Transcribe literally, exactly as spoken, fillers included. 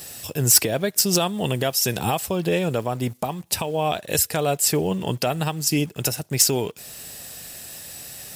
in Scareback zusammen und dann gab es den A-Fall Day und da waren die Bump Tower Eskalationen und dann haben sie, und das hat mich so